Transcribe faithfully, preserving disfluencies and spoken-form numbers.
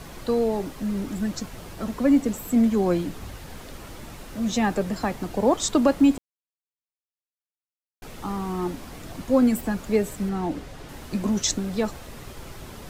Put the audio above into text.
то, значит, руководитель с семьей уезжает отдыхать на курорт, чтобы отметить. А пони, соответственно, игрушечный уехал